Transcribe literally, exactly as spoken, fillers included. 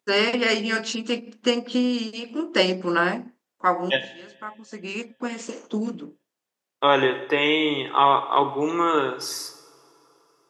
Tem, e aí Inhotim tem, tem que ir com o tempo, né? Com alguns é. dias para conseguir conhecer tudo. Olha, tem a, algumas